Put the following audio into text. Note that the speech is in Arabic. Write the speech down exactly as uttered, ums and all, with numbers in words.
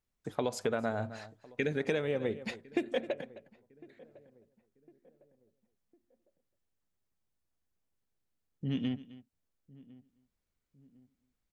خلاص كده انا كده كده مية مية. م- م.